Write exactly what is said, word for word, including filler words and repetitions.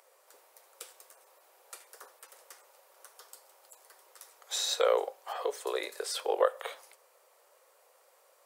So hopefully this will work.